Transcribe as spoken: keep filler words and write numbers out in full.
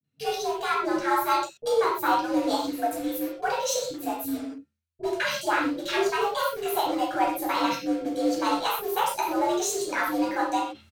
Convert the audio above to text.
Christian gab dort Haushalt, immer Zeitungen, Märchen vorzulesen oder Geschichten zu erzählen. Mit acht Jahren bekam ich meine ersten Kassettenrekorde zu Weihnachten, mit denen ich meine ersten Selbsterfundene Geschichten aufnehmen konnte.